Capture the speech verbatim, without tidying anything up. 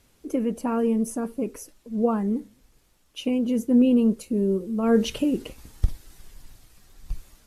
The Italian suffix "one" changes the meaning to "large cake".